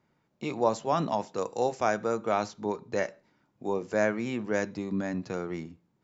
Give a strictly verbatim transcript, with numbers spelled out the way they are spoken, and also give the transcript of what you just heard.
It was one of the old fiberglass boat that were very rudimentary